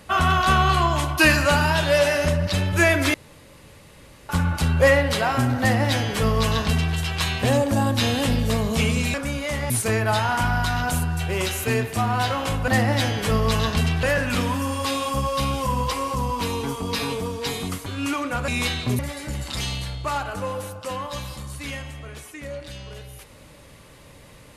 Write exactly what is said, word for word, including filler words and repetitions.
Te daré de mi el anhelo, el anhelo, y mi serás ese faro anhelo de luz, luna de para los dos siempre, siempre.